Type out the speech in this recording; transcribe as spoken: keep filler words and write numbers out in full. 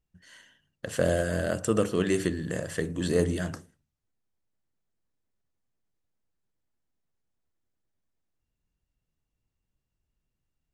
فتقدر تقول لي في ال- في الجزئيه دي يعني.